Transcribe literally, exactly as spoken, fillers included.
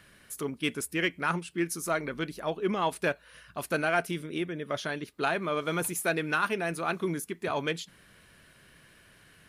darum geht, es direkt nach dem Spiel zu sagen, da würde ich auch immer auf der auf der narrativen Ebene wahrscheinlich bleiben, aber wenn man sich dann im Nachhinein so anguckt, es gibt ja auch Menschen,